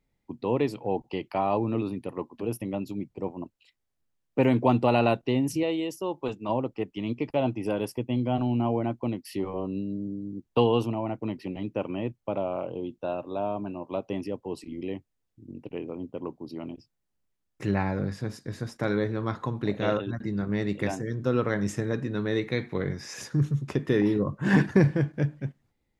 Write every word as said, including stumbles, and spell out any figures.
interlocutores o que cada uno de los interlocutores tengan su micrófono. Pero en cuanto a la latencia y esto, pues no, lo que tienen que garantizar es que tengan una buena conexión, todos una buena conexión a internet para evitar la menor latencia posible entre esas interlocuciones. Claro, eso es, eso es tal vez lo más complicado en El, Latinoamérica. Ese eran, evento lo organicé en Latinoamérica y pues, ¿qué te digo?